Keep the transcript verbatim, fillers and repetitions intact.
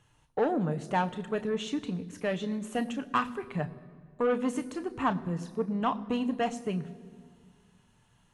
Almost doubted whether a shooting excursion in Central Africa or a visit to the Pampas would not be the best thing